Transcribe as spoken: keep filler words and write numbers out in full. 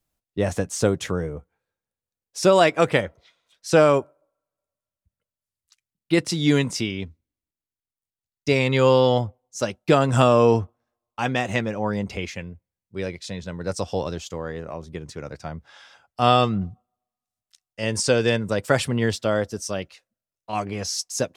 Yes, that's so true. So like, okay, so get to U N T. Daniel, it's like gung-ho. I met him at orientation. We like exchanged numbers. That's a whole other story. I'll get into it another time. Um, and so then like freshman year starts. It's like August, September.